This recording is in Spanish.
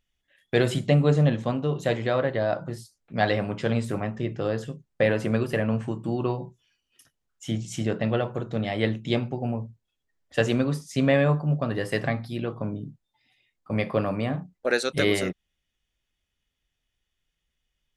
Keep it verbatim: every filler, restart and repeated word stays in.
Pero sí tengo eso en el fondo, o sea, yo ya ahora ya pues me alejé mucho del instrumento y todo eso, pero sí me gustaría en un futuro, si, si yo tengo la oportunidad y el tiempo como, o sea, sí me, gus- sí me veo como cuando ya esté tranquilo con mi, con mi economía. Por eso te gusta. eh,